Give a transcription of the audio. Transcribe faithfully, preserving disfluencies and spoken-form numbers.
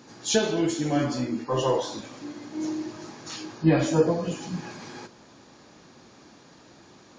Сейчас будем снимать деньги, пожалуйста. Я сюда положу.